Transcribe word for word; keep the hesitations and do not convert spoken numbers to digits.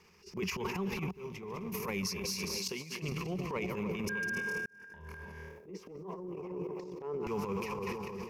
which will help you build your own phrases so you can incorporate them into it. This will not only help expand your vocabulary,